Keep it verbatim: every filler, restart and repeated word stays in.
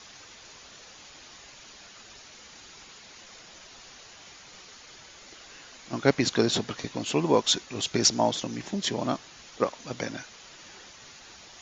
Non capisco adesso perché con SolidWorks lo Space Mouse non mi funziona, però va bene.